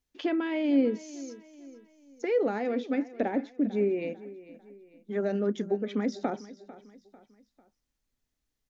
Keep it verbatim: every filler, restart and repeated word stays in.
Que é mais, sei lá, eu acho mais prático de jogar no notebook, acho mais fácil.